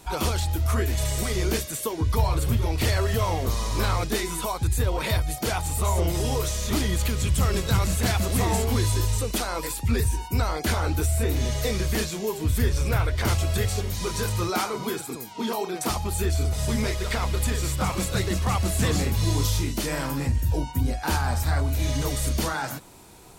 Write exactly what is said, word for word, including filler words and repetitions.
To hush the critics, we enlisted, so regardless, we gon' carry on. Nowadays, it's hard to tell what half these bastards on. Please, could you turn it down just half a tone? Exquisite, sometimes explicit, non-condescending. Individuals with visions, not a contradiction, but just a lot of wisdom. We hold in top positions, we make the competition stop and state their proposition. Turn that bullshit down and open your eyes. How we eat, no surprise.